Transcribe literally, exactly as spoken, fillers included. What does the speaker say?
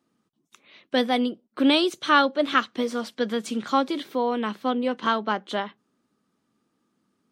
Byddai'n gwneud pawb yn hapus os byddai ti'n codi'r ffôn a ffonio pawb adre.